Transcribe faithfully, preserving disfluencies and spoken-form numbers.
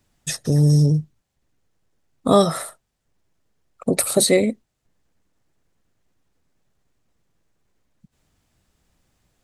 음, 아, 어떡하지?